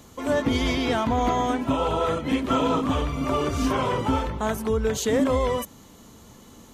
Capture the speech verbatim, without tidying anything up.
بی امان آبی کامم خوش شود از گل و شعر و